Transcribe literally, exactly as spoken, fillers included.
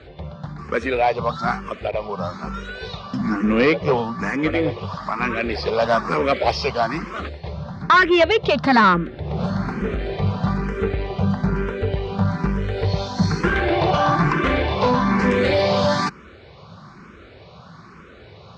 බැසිල් රාජපක්ෂ අත්අඩංගුවට ගන්නවා. නොඑක දැන් ඉතින් පණන් ගන්න ඉස්සෙල්ලා ගත්තා. ඔක පස්සේ ගන්නේ. ආගියවේ කෙට්ටලාම්.